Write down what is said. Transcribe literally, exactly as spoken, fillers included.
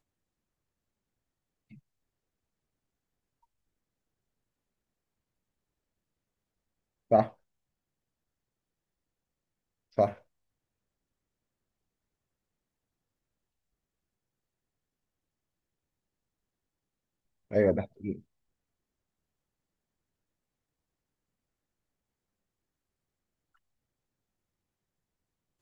صح. صح. ايوه ده حقيقي.